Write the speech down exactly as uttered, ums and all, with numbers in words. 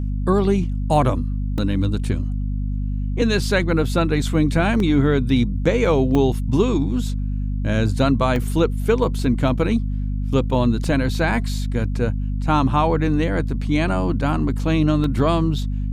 Early Autumn, the name of the tune. In this segment of Sunday Swing Time, you heard the Beowulf Blues, as done by Flip Phillips and Company. Flip on the tenor sax, got uh, Tom Howard in there at the piano, Don McLean on the drums,